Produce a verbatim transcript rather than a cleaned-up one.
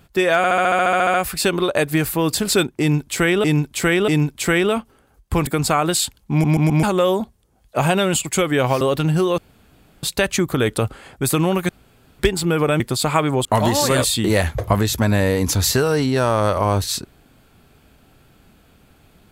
det er for eksempel, at vi har fået tilsendt en trailer, en trailer, en trailer på Gonzalez har lavet, og han er en instruktør, vi har holdt, og den hedder Statue Collector. Hvis der er nogen, der kan binde sig med, hvordan så har vi vores... Og hvis, oh, ja. Sige. Ja, og hvis man er interesseret i at... at